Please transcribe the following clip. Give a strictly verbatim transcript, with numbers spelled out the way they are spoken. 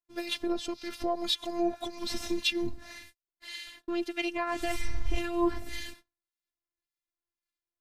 Parabéns pela sua performance, como, como você se sentiu? Muito obrigada, eu...